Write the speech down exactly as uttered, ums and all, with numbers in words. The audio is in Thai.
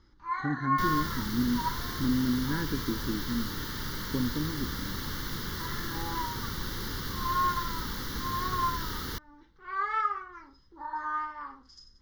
ทั้งทั้งที่เนื้อหามันมันมันน่าจะสีสีกันคนก็ไม่หยุด